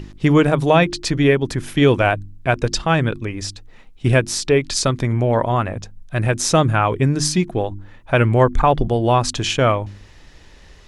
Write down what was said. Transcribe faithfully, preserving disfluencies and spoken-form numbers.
He would have liked to be able to feel that, at the time at least, he had staked something more on it, and had somehow, in the sequel, had a more palpable loss to show.